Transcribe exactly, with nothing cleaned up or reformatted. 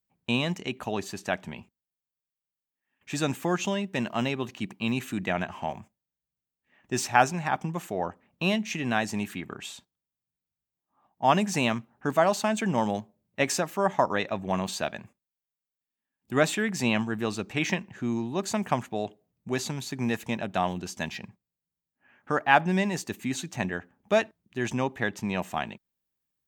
and a cholecystectomy. She's unfortunately been unable to keep any food down at home. This hasn't happened before, and she denies any fevers. On exam, her vital signs are normal, except for a heart rate of one oh seven. The rest of your exam reveals a patient who looks uncomfortable with some significant abdominal distension. Her abdomen is diffusely tender, but there's no peritoneal finding.